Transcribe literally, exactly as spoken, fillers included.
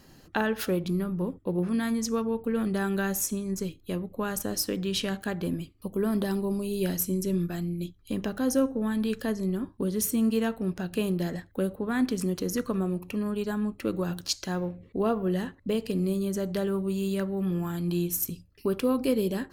Alfred Nobel obuvunaanyizibwa bw'okulonda ng'asinze yabukwasa Swedish Academy okulondanga omuyiiya asinze mu banne. Empaka z'okuwandiika zino we zisingira ku mpaka endala kwe kuba nti zino tezikoma mu kutunuulira mutwe gwa kitabo wabula beekenneenyeza ddala obuyiiya bw'omuwandiisi. We twogerera